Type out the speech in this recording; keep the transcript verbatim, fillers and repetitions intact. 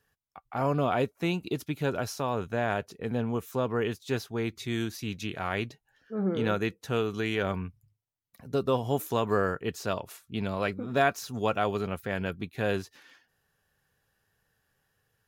I don't know. I think it's because I saw that, and then with Flubber, it's just way too C G I'd. Mm-hmm. You know, they totally um, the the whole Flubber itself. You know, like mm-hmm. that's what I wasn't a fan of because